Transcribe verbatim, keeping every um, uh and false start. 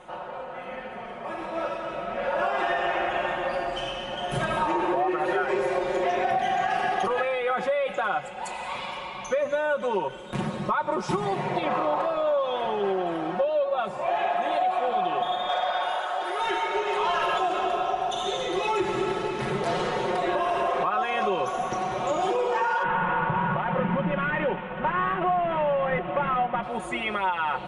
Pro meio, ajeita. Fernando. Vai pro chute, pro gol. Douglas, linha de fundo. Valendo. Vai pro chute, Mário. Marro. Palma por cima.